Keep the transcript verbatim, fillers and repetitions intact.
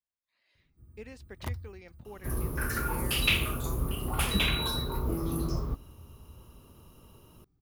It is particularly important in these areas to prepare for their condition.